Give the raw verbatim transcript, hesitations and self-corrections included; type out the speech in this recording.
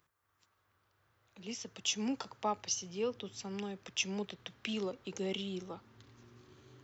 алиса почему как папа сидел тут со мной почему то тупила и горилла